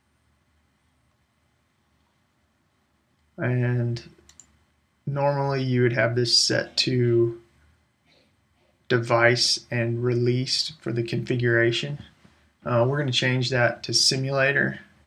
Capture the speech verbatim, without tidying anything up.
And normally you would have this set to device and released for the configuration. Uh, we're going to change that to simulator,